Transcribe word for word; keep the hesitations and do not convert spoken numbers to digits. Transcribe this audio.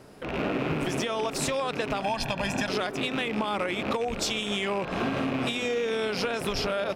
Сделала все для того, чтобы сдержать и Неймара, и Коутинью, и Жезуша.